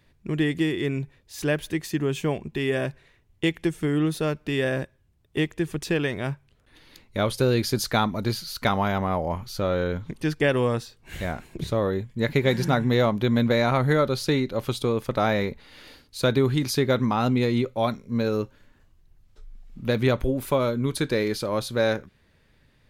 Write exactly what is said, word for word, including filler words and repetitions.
Nu er det ikke en slapstick-situation, det er ægte følelser, det er ægte fortællinger. Jeg har jo stadig ikke set Skam, og det skammer jeg mig over. Så, øh, det skal du også. Ja, sorry. Jeg kan ikke rigtig snakke mere om det, men hvad jeg har hørt og set og forstået for dig af, så er det jo helt sikkert meget mere i ånd med, hvad vi har brug for nu til dags, og også hvad,